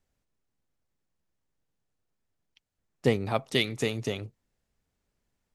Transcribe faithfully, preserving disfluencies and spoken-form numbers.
เจ๋งครับเจ๋งเจ๋งเจ๋ง